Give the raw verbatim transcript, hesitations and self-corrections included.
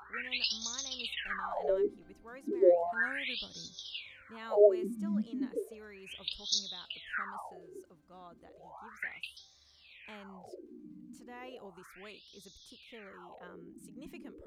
Women, my name is Emma and I'm here with Rosemary. Hello everybody. Now we're still in a series of talking about the promises of God that he gives us. And today or this week is a particularly um, significant